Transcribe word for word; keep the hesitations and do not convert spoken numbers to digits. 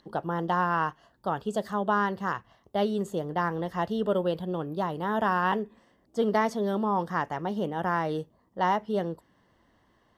กับมารดาก่อนที่จะเข้าบ้านค่ะได้ยินเสียงดังนะคะที่บริเวณถนนใหญ่หน้าร้านจึงได้ชะเง้อมองค่ะแต่ไม่เห็นอะไรและเพียง